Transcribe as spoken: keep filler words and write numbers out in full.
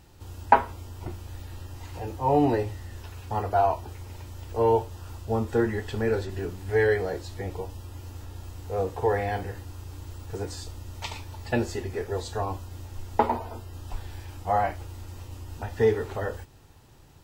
And only on about, oh, one third of your tomatoes you do a very light sprinkle of coriander, because it's a tendency to get real strong. Alright, my favorite part.